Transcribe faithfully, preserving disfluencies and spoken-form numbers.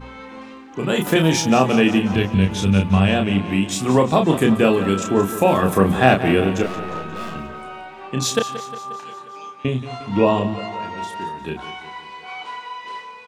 When they finished nominating Dick Nixon at Miami Beach, the Republican delegates were far from happy at a job. Instead, glum and dispirited.